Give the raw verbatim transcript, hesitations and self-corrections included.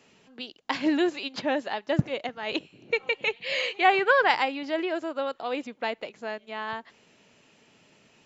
be I lose interest I'm just going to M I A ya you know like I usually also don't always reply text one ya